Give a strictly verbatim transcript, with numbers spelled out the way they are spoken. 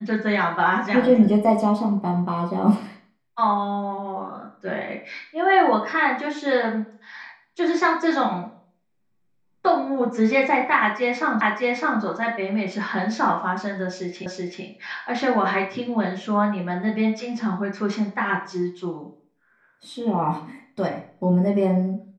就这样吧，这样子。我觉得你就在家上班吧，这样。哦，对，因为我看就是就是像这种动物直接在大街上大街上走，在北美是很少发生的事情事情，而且我还听闻说你们那边经常会出现大蜘蛛。是啊，对，我们那边。